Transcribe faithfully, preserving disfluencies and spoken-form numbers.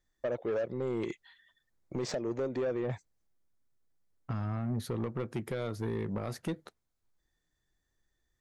para cuidar mi, mi salud del día a día. Ah, ¿y solo practicas eh, básquet?